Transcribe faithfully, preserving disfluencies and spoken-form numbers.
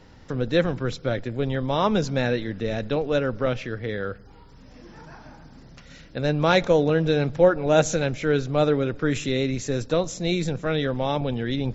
From a different perspective, when your mom is mad at your dad, don't let her brush your hair. And then Michael learned an important lesson I'm sure his mother would appreciate. He says, don't sneeze in front of your mom when you're eating